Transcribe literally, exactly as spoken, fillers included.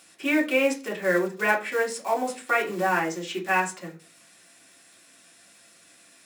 Pierre gazed at her with rapturous, almost frightened eyes as she passed him.